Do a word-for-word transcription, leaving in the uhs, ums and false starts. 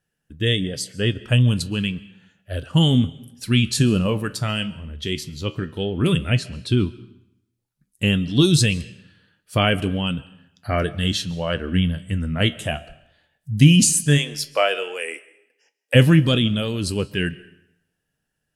the day yesterday. The Penguins winning at home three two in overtime on a Jason Zucker goal. Really nice one, too. And losing five to one out at Nationwide Arena in the nightcap. These things, by the way, everybody knows what they're